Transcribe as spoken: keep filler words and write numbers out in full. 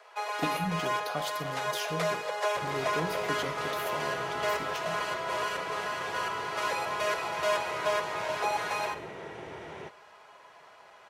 The angel touched the man's shoulder, and they both projected far into the future.